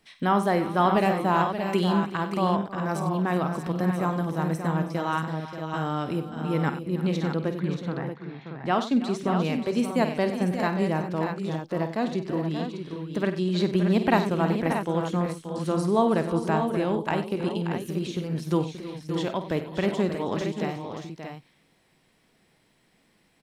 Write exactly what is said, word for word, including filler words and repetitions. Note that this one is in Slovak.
Naozaj zaoberať sa tým, ako nás vnímajú ako potenciálneho zamestnávateľa, je, je, na, je v dnešnej dobe kľúčové. Ďalším číslom je päťdesiat percent kandidátov, teda každý druhý, tvrdí, že by nepracovali pre spoločnosť so zlou reputáciou, aj keby im zvýšili mzdu. Takže opäť, prečo je dôležité?